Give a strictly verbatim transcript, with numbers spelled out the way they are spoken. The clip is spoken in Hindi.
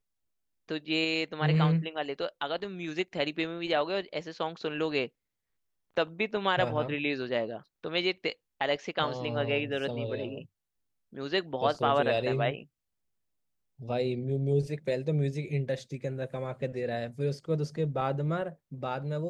तो ये तुम्हारे हम्म। काउंसलिंग वाले, तो अगर तुम म्यूजिक थेरेपी में भी जाओगे और ऐसे सॉन्ग सुन लोगे, तब भी तुम्हारा हाँ बहुत हाँ। रिलीज हो जाएगा, तुम्हें ये ते- अलग से काउंसलिंग वगैरह की हाँ जरूरत नहीं समझ गया मैं। पड़ेगी। म्यूजिक तो बहुत पावर सोचो यार रखता है ये, भाई। भाई म्यू, म्यूजिक पहले तो म्यूजिक इंडस्ट्री के अंदर कमा के दे रहा है, फिर उसके बाद उसके बाद में बाद में वो